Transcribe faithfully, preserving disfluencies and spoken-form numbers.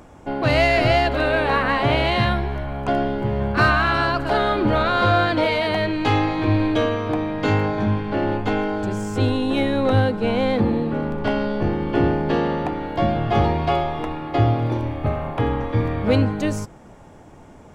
Wherever I am, I'll come running to see you again. Winter's